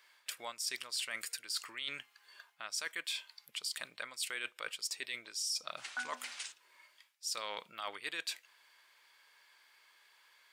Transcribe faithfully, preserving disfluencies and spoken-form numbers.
to one signal strength to this green uh, circuit. I just can demonstrate it by just hitting this uh, clock. So now we hit it.